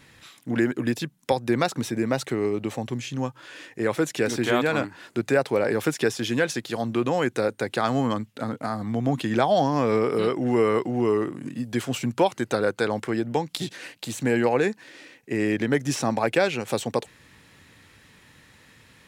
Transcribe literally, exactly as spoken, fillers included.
où les, où les types portent des masques, mais c'est des masques de fantômes chinois. Et en fait, ce qui est assez théâtre, génial, ouais. de théâtre, voilà. Et en fait, ce qui est assez génial, c'est qu'ils rentrent dedans et t'as, t'as carrément un, un, un moment qui est hilarant, hein, euh, mmh. où, euh, où euh, ils défoncent une porte et t'as, la, t'as l'employé de banque qui, qui se met à hurler. Et les mecs disent c'est un braquage, enfin son patron.